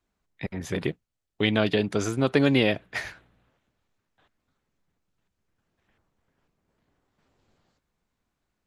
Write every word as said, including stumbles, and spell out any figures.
¿En serio? Uy, no, yo entonces no tengo ni idea.